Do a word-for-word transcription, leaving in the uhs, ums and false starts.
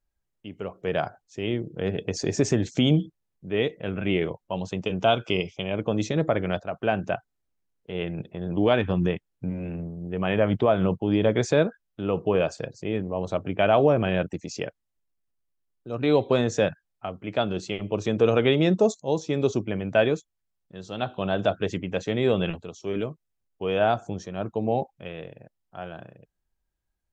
y prosperar, ¿sí? Es, ese es el fin del riego. Vamos a intentar que generar condiciones para que nuestra planta, en, en lugares donde mmm, de manera habitual no pudiera crecer, lo pueda hacer, ¿sí? Vamos a aplicar agua de manera artificial. Los riegos pueden ser aplicando el cien por ciento de los requerimientos o siendo suplementarios en zonas con altas precipitaciones y donde nuestro suelo pueda funcionar como, eh, a la,